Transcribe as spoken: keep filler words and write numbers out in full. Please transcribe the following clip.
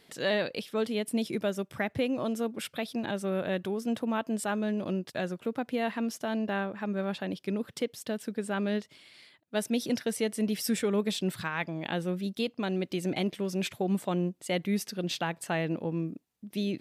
Äh, ich wollte jetzt nicht über so Prepping und so sprechen, also äh, Dosentomaten sammeln und also Klopapier hamstern. Da haben wir wahrscheinlich genug Tipps dazu gesammelt. Was mich interessiert, sind die psychologischen Fragen. Also wie geht man mit diesem endlosen Strom von sehr düsteren Schlagzeilen um? Wie